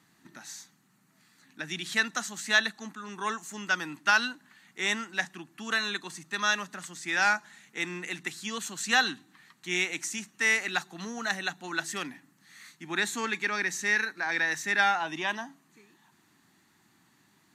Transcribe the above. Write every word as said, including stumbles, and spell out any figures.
Las dirigentes sociales cumplen un rol fundamental en la estructura, en el ecosistema de nuestra sociedad, en el tejido social que existe en las comunas, en las poblaciones. Y por eso le quiero agradecer, agradecer a Adriana,